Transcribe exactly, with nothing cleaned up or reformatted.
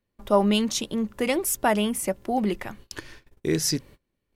atualmente em transparência pública? Esse